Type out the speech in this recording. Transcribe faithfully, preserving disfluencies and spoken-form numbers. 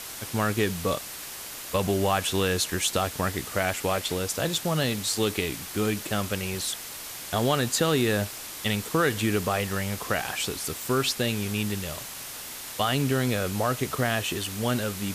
stock market bu bubble watch list or stock market crash watch list. I just want to just look at good companies. I want to tell you and encourage you to buy during a crash. That's the first thing you need to know. Buying during a market crash is one of the